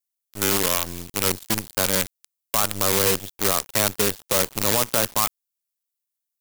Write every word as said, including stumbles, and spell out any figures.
through, um, you know, the student center, finding my way just throughout campus. But, you know, once I find